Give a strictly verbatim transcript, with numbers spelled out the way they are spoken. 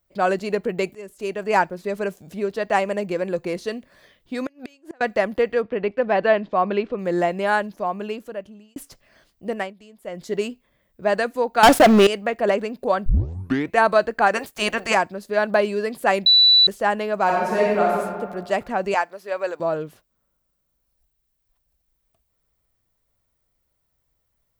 technology to predict the state of the atmosphere for a future time in a given location. Human beings have attempted to predict the weather informally for millennia and formally for at least the nineteenth century. Weather forecasts are made by collecting quantum data about the current state of the atmosphere and by using scientific understanding of atmospheric processes to project how the atmosphere will evolve.